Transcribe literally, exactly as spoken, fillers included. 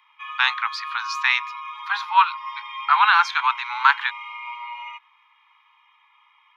bankruptcy for the state. First of all, I want to ask you about the macro